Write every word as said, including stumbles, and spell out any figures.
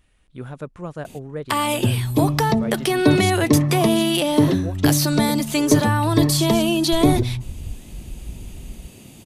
You have a brother already. I woke up, right? Look in the mirror today, yeah. Got so many things that I wanna change, and